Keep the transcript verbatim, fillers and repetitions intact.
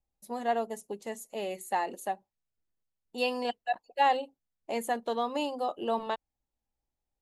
Es muy raro que escuches eh, salsa. Y en la capital, en Santo Domingo, lo más